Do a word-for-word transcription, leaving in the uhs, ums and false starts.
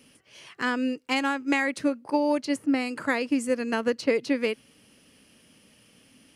Um, and I'm married to a gorgeous man, Craig, who's at another church event.